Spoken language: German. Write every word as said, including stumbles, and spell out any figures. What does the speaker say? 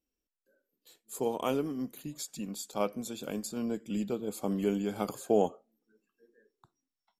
Vor allem im Kriegsdienst taten sich einzelne Glieder der Familie hervor.